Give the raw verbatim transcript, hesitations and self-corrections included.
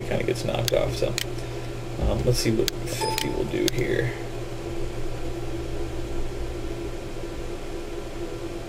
It kind of gets knocked off. So um, let's see what fifty will do here.